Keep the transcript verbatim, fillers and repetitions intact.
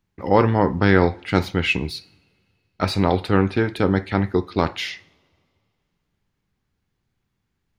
automobile transmissions, as an alternative to a mechanical clutch.